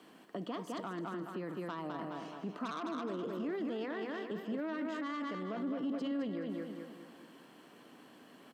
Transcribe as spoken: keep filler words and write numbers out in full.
a guest, a guest on From Fear to Fire. Fire. You probably, if you're there, if you're on track and love what you do and you're, you're